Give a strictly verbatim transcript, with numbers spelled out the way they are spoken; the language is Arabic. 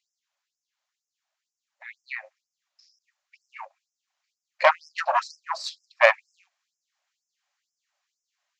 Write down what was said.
كم